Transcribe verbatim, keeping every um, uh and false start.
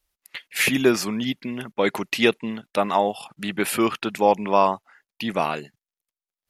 Viele Sunniten boykottierten dann auch, wie befürchtet worden war, die Wahl.